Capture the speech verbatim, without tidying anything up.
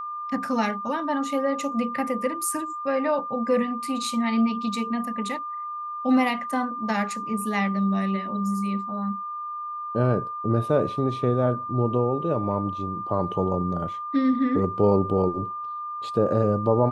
takılar falan. Ben o şeylere çok dikkat ederim. Sırf böyle o, o görüntü için hani ne giyecek ne takacak. O meraktan daha çok izlerdim böyle o diziyi falan. Evet. Mesela şimdi şeyler moda oldu ya, mamcin pantolonlar. Hı hı. Böyle bol bol. İşte e, babam